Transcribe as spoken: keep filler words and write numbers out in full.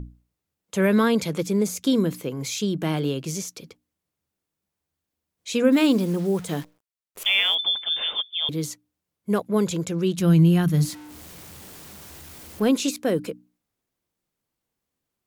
to remind her that in the scheme of things she barely existed. She remained in the water, not wanting to rejoin the others. When she spoke, it